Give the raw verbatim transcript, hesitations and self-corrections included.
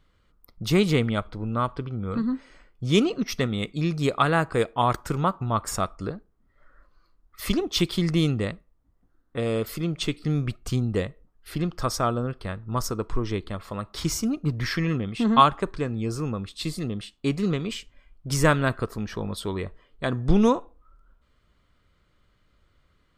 J J mi yaptı bunu, ne yaptı bilmiyorum. Hı hı. Yeni üçlemeye ilgiyi, alakayı artırmak maksatlı film çekildiğinde, e, film çekimi bittiğinde, film tasarlanırken, masada projeyken falan kesinlikle düşünülmemiş, hı hı. arka planı yazılmamış, çizilmemiş, edilmemiş gizemler katılmış olması oluyor. Yani bunu